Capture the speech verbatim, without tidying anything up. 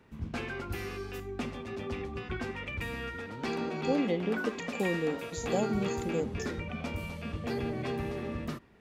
Поля любить Колю з давніх літ.